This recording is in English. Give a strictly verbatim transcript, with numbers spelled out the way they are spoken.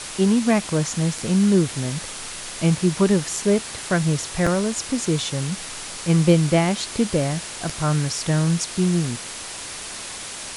any recklessness in movement, and he would have slipped from his perilous position and been dashed to death upon the stones beneath.